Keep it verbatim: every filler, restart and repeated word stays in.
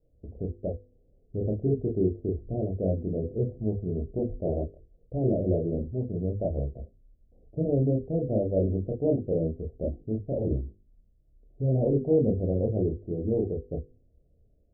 joita kristityiksi täällä kääntyneet ex-muslimit kohtaavat täällä elävien muslimien taholta. Kerroin myös kansainvälisestä konferenssista, jossa olin. Siellä oli kolmensadan osallistujan joukossa